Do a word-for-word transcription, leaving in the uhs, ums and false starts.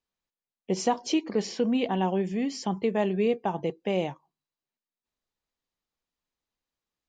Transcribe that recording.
Les articles soumis à la revue sont évalués par des pairs.